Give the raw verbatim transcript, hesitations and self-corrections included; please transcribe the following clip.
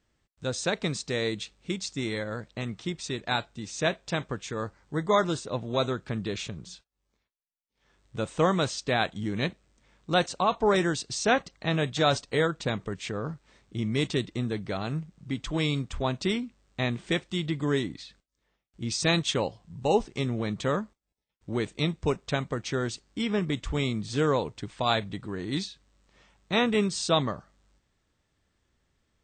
The second stage heats the air and keeps it at the set temperature regardless of weather conditions. The thermostat unit lets operators set and adjust air temperature emitted in the gun between twenty and fifty degrees, essential both in winter, with input temperatures even between zero to five degrees, and in summer.